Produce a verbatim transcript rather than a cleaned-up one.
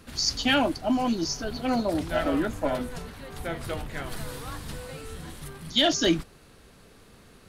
Just count. I'm on the steps. I don't know what the hell your problem. Steps don't count. Yes, they.